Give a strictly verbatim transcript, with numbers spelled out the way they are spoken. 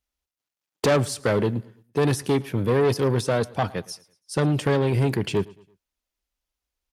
Doves sprouted, then escaped from various oversized pockets, some trailing handkerchiefs